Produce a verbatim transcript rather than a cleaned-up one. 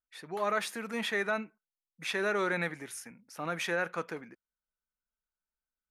İşte bu araştırdığın şeyden bir şeyler öğrenebilirsin. Sana bir şeyler katabilir.